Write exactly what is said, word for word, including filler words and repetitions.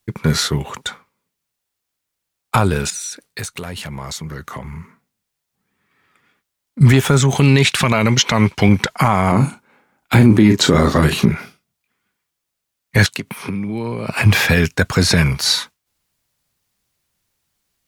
Fitness sucht. Alles ist gleichermaßen willkommen. Wir versuchen nicht von einem Standpunkt A ein B zu erreichen. Es gibt nur ein Feld der Präsenz.